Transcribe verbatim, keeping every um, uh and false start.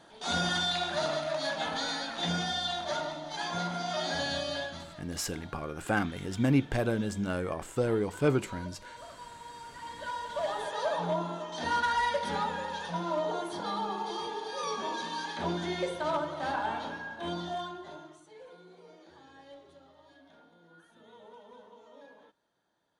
And they're certainly part of the family. As many pet owners know, our furry or feathered friends